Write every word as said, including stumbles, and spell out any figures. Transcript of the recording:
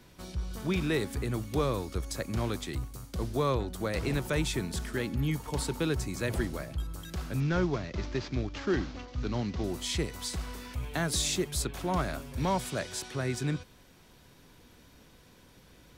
We live in a world of technology, a world where innovations create new possibilities everywhere. And nowhere is this more true than on board ships. As ship supplier, Marflex plays an important